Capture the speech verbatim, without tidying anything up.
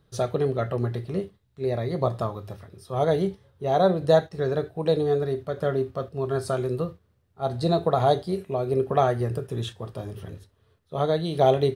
ಸಾಕು ನಿಮ್ಗೆ ಆಟೋಮೆಟಿಕಲಿ ಕ್ಲಿಯರಾಗಿ ಬರ್ತಾ ಹೋಗುತ್ತೆ ಫ್ರೆಂಡ್ಸ್. ಸೊ ಹಾಗಾಗಿ ಯಾರ್ಯಾರು ವಿದ್ಯಾರ್ಥಿಗಳಿದ್ರೆ ಕೂಡಲೇ ನೀವು ಅಂದರೆ ಇಪ್ಪತ್ತೆರಡು ಇಪ್ಪತ್ತ್ಮೂರನೇ ಸಾಲಿಂದು ಅರ್ಜಿನ ಕೂಡ ಹಾಕಿ ಲಾಗಿನ್ ಕೂಡ ಆಗಿ ಅಂತ ತಿಳಿಸ್ಕೊಡ್ತಾ ಇದ್ದೀನಿ ಫ್ರೆಂಡ್ಸ್. ಸೊ ಹಾಗಾಗಿ ಈಗ ಆಲ್ರೆಡಿ